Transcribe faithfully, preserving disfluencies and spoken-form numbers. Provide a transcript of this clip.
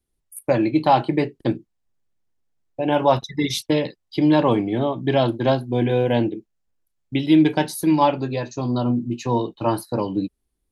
Süper Lig'i takip ettim. Fenerbahçe'de işte kimler oynuyor biraz biraz böyle öğrendim. Bildiğim birkaç isim vardı. Gerçi onların birçoğu transfer oldu.